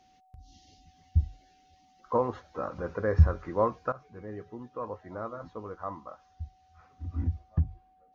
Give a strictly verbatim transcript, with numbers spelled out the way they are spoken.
Consta de tres arquivoltas de medio punto abocinadas sobre jambas.